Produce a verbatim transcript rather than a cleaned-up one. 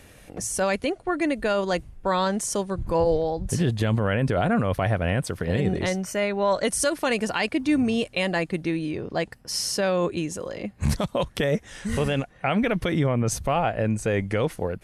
So I think we're going to go like bronze, silver, gold. They're just jumping right into it. I don't know if I have an answer for any and, of these. And say, well, it's so funny because I could do me and I could do you like so easily. Okay. Well, then I'm going to put you on the spot and say go for it.